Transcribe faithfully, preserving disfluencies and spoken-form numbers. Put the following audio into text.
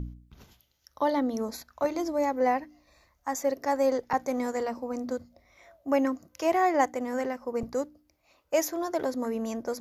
Hola amigos, hoy les voy a hablar acerca del Ateneo de la Juventud. Bueno, ¿qué era el Ateneo de la Juventud? Es uno de los movimientos